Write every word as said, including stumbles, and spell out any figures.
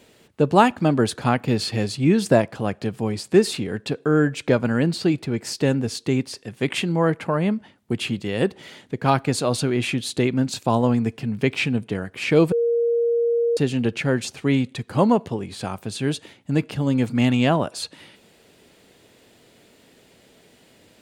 The Black Members Caucus has used that collective voice this year to urge Governor Inslee to extend the state's eviction moratorium, which he did. The caucus also issued statements following the conviction of Derek Chauvin, decision to charge three Tacoma police officers in the killing of Manny Ellis.